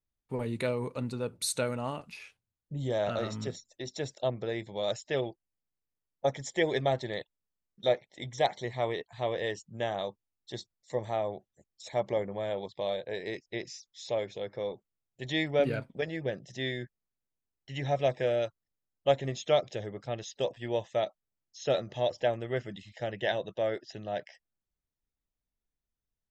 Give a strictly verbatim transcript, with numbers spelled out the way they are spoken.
where you go under the stone arch. Yeah, it's Um, just it's just unbelievable. I still I can still imagine it like exactly how it how it is now, just from how how blown away I was by it. It, it it's so so cool. Did you yeah. um when you went, did you did you have like a like an instructor who would kind of stop you off at certain parts down the river and you could kind of get out the boats and like